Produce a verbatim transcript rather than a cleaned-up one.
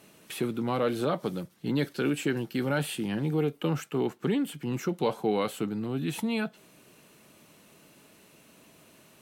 псевдомораль Запада и некоторые учебники в России, они говорят о том, что, в принципе, ничего плохого особенного здесь нет.